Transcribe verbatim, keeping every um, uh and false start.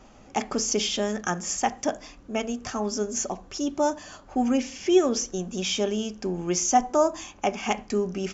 acquisition unsettled many thousands of people who refused initially to resettle and had to be